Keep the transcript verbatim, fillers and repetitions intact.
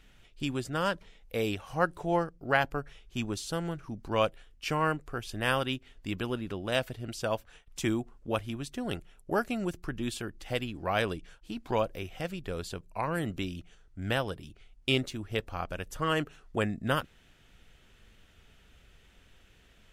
He was not a hardcore rapper. He was someone who brought charm, personality, the ability to laugh at himself to what he was doing. Working with producer Teddy Riley, he brought a heavy dose of R and B melody into hip-hop at a time when not